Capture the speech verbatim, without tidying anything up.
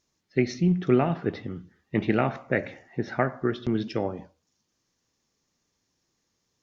They seemed to laugh at him, and he laughed back, his heart bursting with joy.